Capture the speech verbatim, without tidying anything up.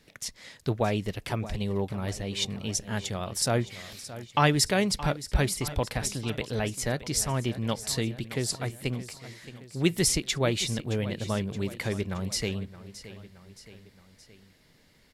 the way that a company or organisation is agile. So I was going to po- post this podcast a little bit later, decided not to, because I think with the situation that we're in at the moment with COVID nineteen,